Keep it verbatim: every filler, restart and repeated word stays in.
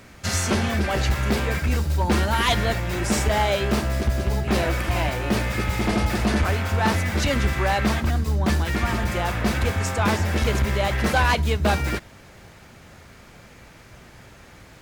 Seeing what you do, you're beautiful, and I'd love you to say it'll be okay. Party dress and gingerbread, my number one, my grandma and dad would get the stars and kiss me, Dad, cause I'd give up.